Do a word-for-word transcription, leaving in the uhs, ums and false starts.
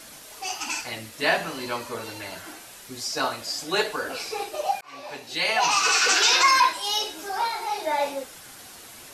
And definitely don't go to the man who's selling slippers and pajamas.